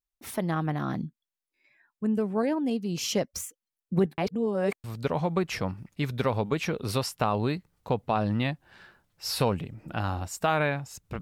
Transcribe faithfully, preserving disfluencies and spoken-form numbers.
phenomenon. When the Royal Navy ships would w Drohobyczu i w Drohobyczu zostały kopalnie soli. A stare,